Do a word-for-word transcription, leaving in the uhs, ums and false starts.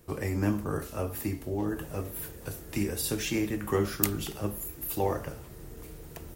a member of the board of the Associated Grocers of Florida.